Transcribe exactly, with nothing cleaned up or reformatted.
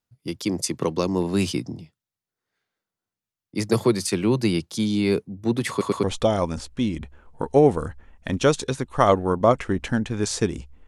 яким ці проблеми вигідні. І знаходяться люди, які будуть for style and speed were over, and just as the crowd were about to return to the city,